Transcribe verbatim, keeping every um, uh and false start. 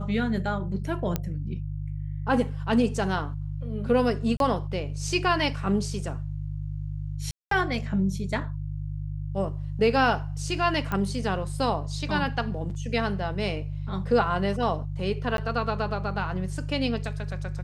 미안해. 나 못할 것 같아, 언니. 아니, 아니, 있잖아. 응. 그러면 이건 어때? 시간의 감시자. 시간의 감시자? 어, 내가 시간의 감시자로서 시간을 어, 딱 멈추게 한 다음에 어. 그 안에서 데이터를 따다다다다다다 아니면 스캐닝을 짝짝짝짝짝